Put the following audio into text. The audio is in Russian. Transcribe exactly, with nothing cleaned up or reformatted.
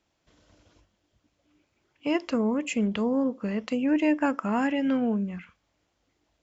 Это очень долго, это Юрий Гагарин умер.